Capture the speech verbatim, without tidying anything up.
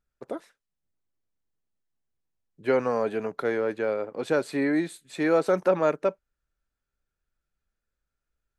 ¿Cierto? Yo no, yo nunca iba allá. O sea, sí, vis- sí iba a Santa Marta.